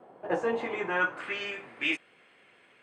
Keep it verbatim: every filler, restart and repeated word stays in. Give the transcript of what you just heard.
Essentially, there are three basic